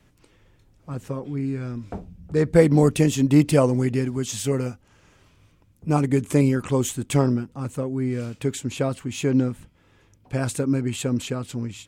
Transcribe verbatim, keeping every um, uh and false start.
I thought we um, they paid more attention to detail than we did, which is sort of not a good thing here close to the tournament. I thought we uh, took some shots we shouldn't have, passed up maybe some shots when we sh-